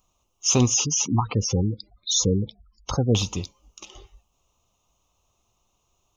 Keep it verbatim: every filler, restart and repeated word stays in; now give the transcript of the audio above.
Scène six, Marcassol, seul, très agité.